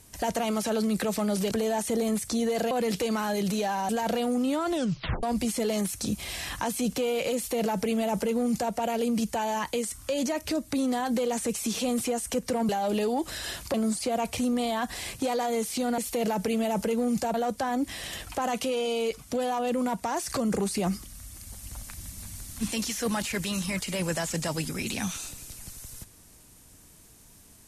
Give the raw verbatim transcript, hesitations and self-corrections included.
La traemos a los micrófonos de Pleda Zelensky de por el tema del día, la reunión con Zelensky. Así que, Esther, la primera pregunta para la invitada es, ¿ella qué opina de las exigencias que Trump, la W, renunciar a Crimea y a la adhesión, Esther, la primera pregunta a la OTAN para que pueda haber una paz con Rusia? Thank you so much for being here today with us at W Radio.